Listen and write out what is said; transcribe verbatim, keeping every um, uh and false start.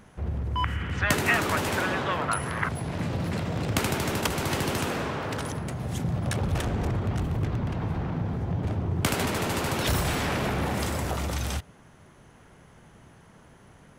Цель F нейтрализована.